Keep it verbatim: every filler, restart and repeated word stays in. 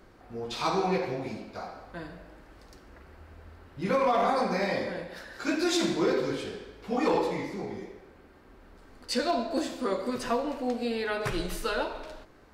뭐 자궁에 복이 있다. 네. 이런 말 하는데 네. 그 뜻이 뭐예요 도대체? 복이 어떻게 있어 거기? 제가 묻고 싶어요. 그 자궁복이라는 게 있어요?